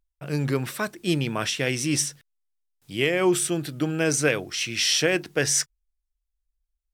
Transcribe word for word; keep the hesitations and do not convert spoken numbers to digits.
îngânfat inima și ai zis: eu sunt Dumnezeu și șed pe